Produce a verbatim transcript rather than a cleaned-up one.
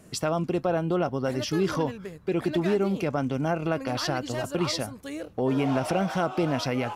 Estaban preparando la boda de su hijo, pero que tuvieron que abandonar la casa a toda prisa. Hoy en la franja apenas hay actividad.